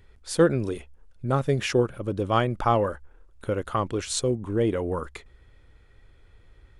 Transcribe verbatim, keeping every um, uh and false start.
Certainly, nothing short of a divine power could accomplish so great a work.